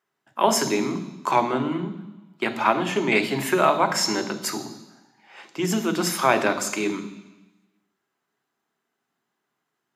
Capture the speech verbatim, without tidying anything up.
Außerdem kommen japanische Märchen für Erwachsene dazu. Diese wird es freitags geben.